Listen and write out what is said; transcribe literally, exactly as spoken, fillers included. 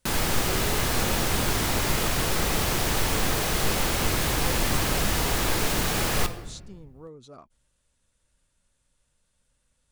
Steam rose up.